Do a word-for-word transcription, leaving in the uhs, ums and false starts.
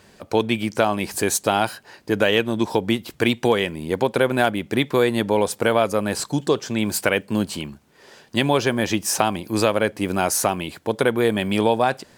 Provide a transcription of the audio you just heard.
po digitálnych cestách, teda jednoducho byť pripojený. Je potrebné, aby pripojenie bolo sprevádzané skutočným stretnutím. Nemôžeme žiť sami, uzavretí v nás samých. Potrebujeme milovať